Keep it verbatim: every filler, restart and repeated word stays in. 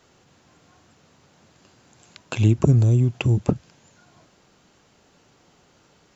клипы на ютуб